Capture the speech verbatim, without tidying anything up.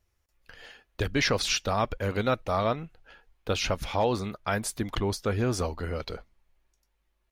Der Bischofsstab erinnert daran, dass Schaffhausen einst dem Kloster Hirsau gehörte.